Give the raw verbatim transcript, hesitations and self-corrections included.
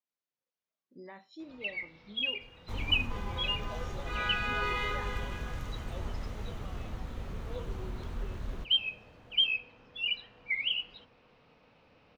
La filière bio-légumineuses